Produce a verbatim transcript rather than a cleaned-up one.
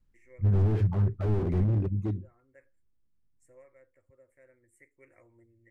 فيجوال ايوه، جميل جميل جدا. موجودة عندك، سواء بقى بتاخدها فعلا من سيكوال او من